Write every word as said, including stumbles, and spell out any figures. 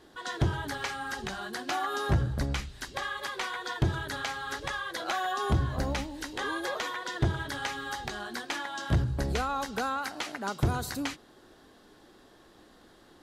Y'all got across to